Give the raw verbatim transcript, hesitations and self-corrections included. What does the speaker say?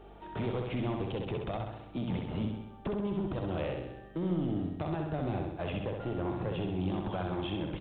Puis reculant de quelques pas, il lui dit « Tournez-vous, Père Noël. Hum, pas mal, pas mal, agita-t-il en s'agenouillant pour arranger un